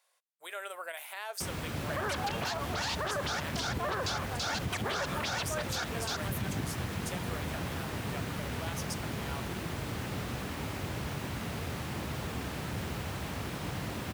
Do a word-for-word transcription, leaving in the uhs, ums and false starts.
We don't know that we're going to have something great. Temporary coming out. We've got the glasses coming out.